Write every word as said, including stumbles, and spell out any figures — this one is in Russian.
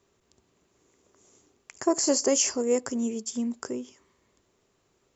как создать человека невидимкой